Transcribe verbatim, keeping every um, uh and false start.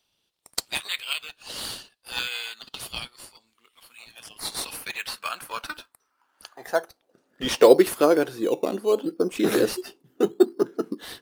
Wir hatten ja gerade äh, noch die Frage vom Glückner von hier zur Software, die hat das beantwortet. Exakt. Die Staubig-Frage hatte sie auch beantwortet beim Skitest.